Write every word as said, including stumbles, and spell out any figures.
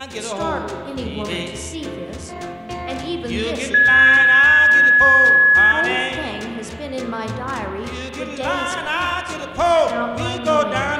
Startled any woman to see this, and even you this get mine, I'll get a cold, honey. The whole thing has been in my diary for days. I'll get a cold. We go down.